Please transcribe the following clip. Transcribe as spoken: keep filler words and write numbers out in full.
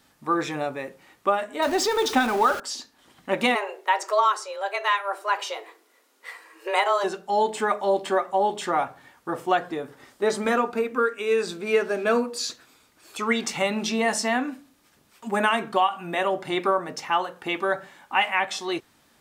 version of it. But yeah, this image kind of works. Again, that's glossy. Look at that reflection. Metal is ultra, ultra, ultra reflective. This metal paper is via the Notes three ten G S M. When I got metal paper, metallic paper, I actually